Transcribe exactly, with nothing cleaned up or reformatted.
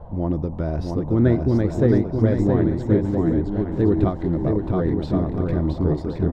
one of the best. One like the when best. they when they like say red wine is good wine, they were talking about they were talking about the chemicals.